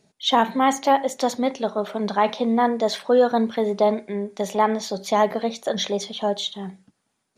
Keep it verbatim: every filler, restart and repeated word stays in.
Schafmeister ist das mittlere von drei Kindern des früheren Präsidenten des Landessozialgerichts in Schleswig-Holstein.